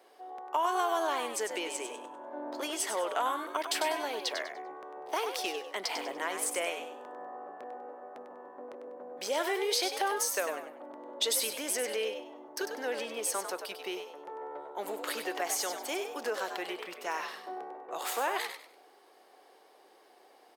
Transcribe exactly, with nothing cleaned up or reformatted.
All our lines are busy. Please hold on or try later. Thank you and have a nice day. Bienvenue chez Townstone. Je suis désolée, toutes nos lignes sont occupées. On vous prie de patienter ou de rappeler plus tard. Au revoir.